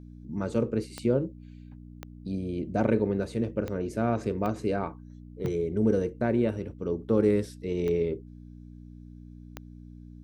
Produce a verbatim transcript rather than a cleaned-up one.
mayor precisión y dar recomendaciones personalizadas en base a eh, número de hectáreas de los productores, eh,